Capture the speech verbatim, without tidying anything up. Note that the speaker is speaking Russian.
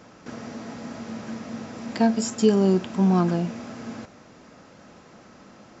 как сделают бумагой